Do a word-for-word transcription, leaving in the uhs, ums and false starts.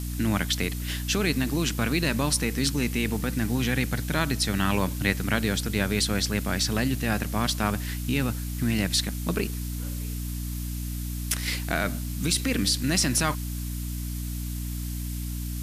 norakstīt. Šorīt ne gluži par vidē balstītu izglītību, bet ne gluži arī par tradicionālo. Rietum radio studijā viesojas Liepājas Leļu teātra pārstāve Ieva Kmieļevska. Labrīt! Uh, vispirms, nesen sāk